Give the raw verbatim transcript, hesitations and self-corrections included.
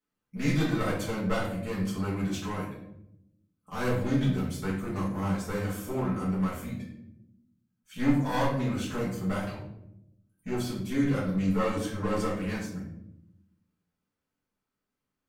Neither did I turn back again till they were destroyed. I have wounded them so they could not rise. They have fallen under my feet. For you have armed me with strength for battle. You have subdued under me those who rose up against me.